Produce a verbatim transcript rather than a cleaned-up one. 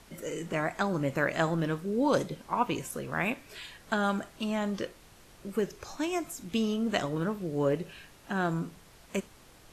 They're element, they're element of wood, obviously, right? Um, and with plants being the element of wood, um, it,